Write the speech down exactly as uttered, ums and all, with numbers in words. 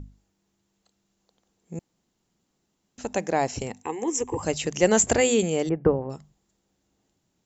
фотографии а музыку хочу для настроения ледово